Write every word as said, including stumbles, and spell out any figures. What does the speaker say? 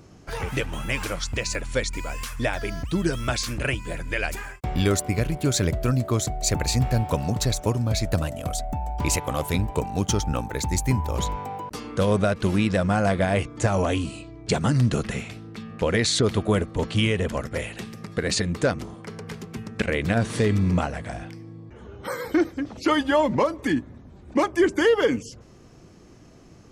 Demonegros Desert Festival, la aventura más raver del año. Los cigarrillos electrónicos se presentan con muchas formas y tamaños y se conocen con muchos nombres distintos. Toda tu vida Málaga ha estado ahí, llamándote. Por eso tu cuerpo quiere volver. Presentamos Renace en Málaga. Soy yo, Monty. Monty Stevens.